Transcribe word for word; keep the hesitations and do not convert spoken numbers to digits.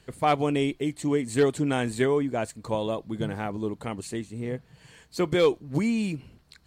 five one eight, eight two eight, zero two nine zero. You guys can call up. We're going to have a little conversation here. So, Bill, we